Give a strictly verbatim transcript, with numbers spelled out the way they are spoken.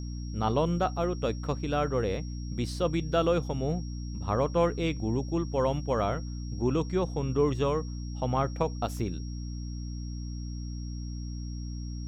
নালন্দা আৰু তক্ষশিলাৰ দৰে বিশ্ববিদ্যালয়সমূহ ভাৰতৰ এই গুৰুকুল পৰম্পৰাৰ গোলকীয় সৌন্দৰ্যৰ সমাৰ্থক আছিল।